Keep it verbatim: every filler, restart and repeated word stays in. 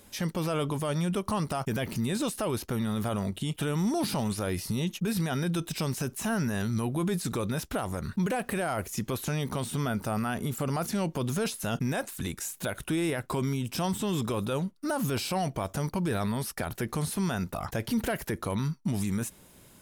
się po zalogowaniu do konta, jednak nie zostały spełnione warunki, które muszą zaistnieć, by zmiany dotyczące ceny mogły być zgodne z prawem. Brak reakcji po stronie konsumenta na informację o podwyżce Netflix traktuje jako milczącą zgodę na wyższą opłatę pobieraną z karty konsumenta. Takim praktykom mówimy